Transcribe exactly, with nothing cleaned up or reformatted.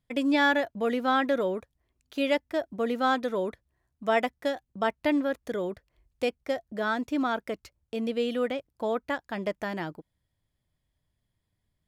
പടിഞ്ഞാറ് boulevard road, കിഴക്ക് boulevard road, വടക്ക് ബട്ടൺവർത്ത് റോഡ്, തെക്ക് ഗാന്ധി മാർക്കറ്റ് എന്നിവയിലൂടെ കോട്ട കണ്ടെത്താനാകും.